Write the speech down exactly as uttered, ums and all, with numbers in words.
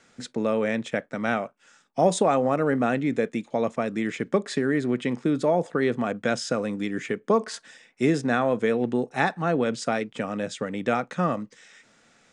links below and check them out. Also, I want to remind you that the Qualified Leadership Book Series, which includes all three of my best-selling leadership books, is now available at my website, john s rennie dot com.